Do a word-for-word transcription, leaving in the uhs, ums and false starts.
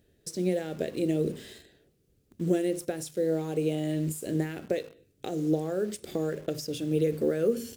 posting it up at, you know, when it's best for your audience and that. But a large part of social media growth